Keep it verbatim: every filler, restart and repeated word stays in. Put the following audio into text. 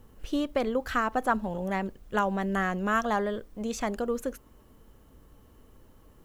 พี่เป็นลูกค้าประจำของโรงแรมเรามานานมากแล้วดิฉันก็รู้สึก